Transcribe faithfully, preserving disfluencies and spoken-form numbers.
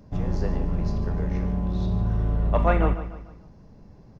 and increased perversions. A final